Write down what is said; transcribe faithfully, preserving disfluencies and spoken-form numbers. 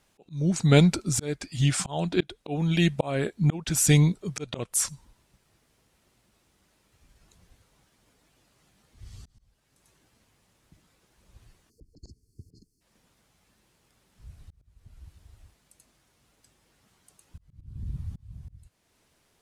Movement that he found it only by noticing the dots.